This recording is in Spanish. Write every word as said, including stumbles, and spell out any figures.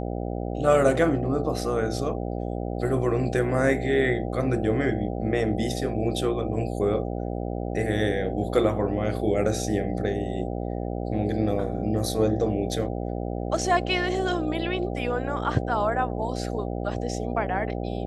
La verdad que a mí no me pasó eso, pero por un tema de que cuando yo me, vi- me envicio mucho con un juego, eh, busco la forma de jugar siempre y como que no, no suelto mucho. O sea que desde dos mil veintiuno hasta ahora vos jugaste sin parar y